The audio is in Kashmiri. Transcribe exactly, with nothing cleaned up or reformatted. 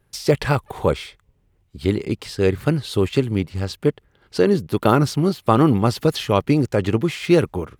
سیٹھاہ خوش ییٚلہ أکۍ صارفن سوشل میڈیاہس پیٹھ سٲنس دکانس منٛز پنن مثبت شاپنگ تجربہٕ شیئر کوٚر۔